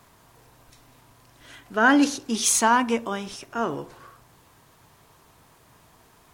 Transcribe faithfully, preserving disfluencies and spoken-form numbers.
Wahrlich, ich sage euch auch,